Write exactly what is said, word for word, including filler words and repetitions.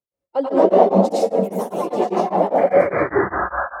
Allura